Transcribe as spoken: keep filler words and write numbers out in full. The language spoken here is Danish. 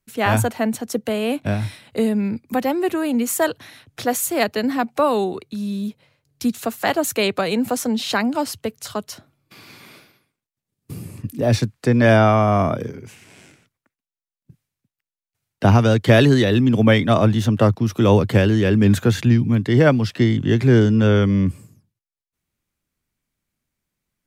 halvfjerds, ja. At han tager tilbage. Ja. Øhm, hvordan vil du egentlig selv placere den her bog i dit forfatterskab og inden for sådan genrespektret? Altså, den er... Der har været kærlighed i alle mine romaner, og ligesom der gudskelov er kærlighed i alle menneskers liv, men det her er måske i virkeligheden... Øhm